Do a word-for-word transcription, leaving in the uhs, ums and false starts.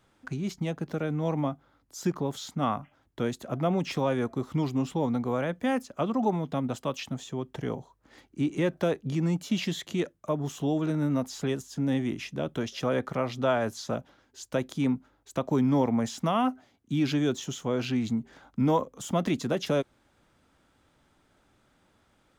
Есть некоторая норма циклов сна. То есть одному человеку их нужно, условно говоря, пять, а другому там достаточно всего трех. И это генетически обусловленная наследственная вещь. Да? То есть человек рождается с, таким, с такой нормой сна и живет всю свою жизнь. Но смотрите, да, человек